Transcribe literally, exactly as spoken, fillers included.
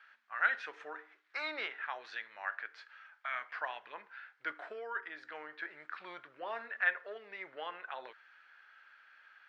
Alright, so for any housing market uh, problem, the core is going to include one and only one algorithm.